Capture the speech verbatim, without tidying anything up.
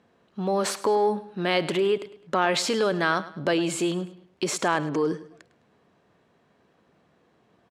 Moscow, Madrid, Barcelona, Beijing, Istanbul.